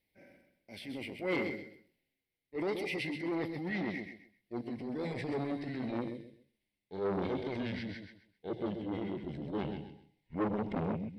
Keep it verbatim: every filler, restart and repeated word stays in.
Así no se puede. Pero otros se sintieron excluidos, porque el programa solamente llegó a las altas licencias a controlar el programa. Luego tú